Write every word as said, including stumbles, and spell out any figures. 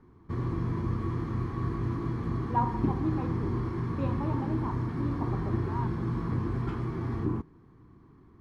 แล้วพอพี่ไปถึงเตียงก็ยังไม่ได้จับที่สกปรกมาก